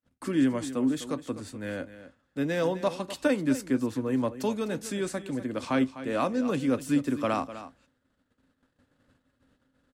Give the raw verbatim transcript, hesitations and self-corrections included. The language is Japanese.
くり入れました。嬉しかったですね。でね、本当は吐きたいんですけど、その今東京ね、梅雨さっきも言ったけど入って雨の日が続いてるから、